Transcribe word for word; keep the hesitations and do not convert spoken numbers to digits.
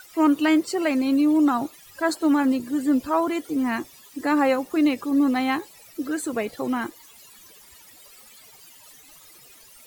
Frontline सोलायनायनि उनाव कास्टमारनि गोजोनथाव रेटिंआ गाहायाव फैनायखौ नुनाया गोसो बायथावना।